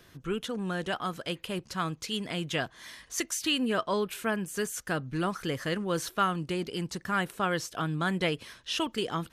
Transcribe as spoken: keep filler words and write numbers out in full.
Brutal murder of a Cape Town teenager. sixteen-year-old Franziska Blochleger was found dead in Tokai Forest on Monday, shortly after